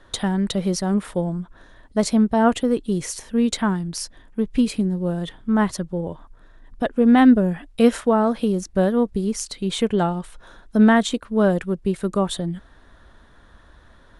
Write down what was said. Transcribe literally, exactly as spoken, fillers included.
turn to his own form. Let him bow to the east three times, repeating the word Matabor. But remember, if while he is bird or beast he should laugh, the magic word would be forgotten.